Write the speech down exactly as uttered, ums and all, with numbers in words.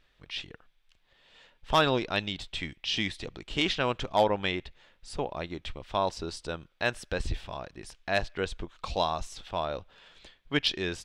which here. Finally, I need to choose the application I want to automate, so I go to my file system and specify this address book class file, which is